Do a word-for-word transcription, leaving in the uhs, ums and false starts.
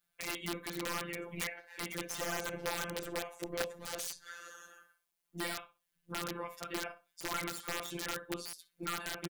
hate you because you are you, yeah. Hatred, strife, and wine was rough for both of us. Yeah, really rough, yeah. So I was crushed and Eric was not happy